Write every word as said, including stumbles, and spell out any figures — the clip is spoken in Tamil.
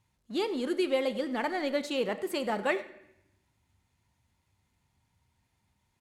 ஏன் இறுதி வேளையில் நடன நிகழ்ச்சியை ரத்து செய்தார்கள்?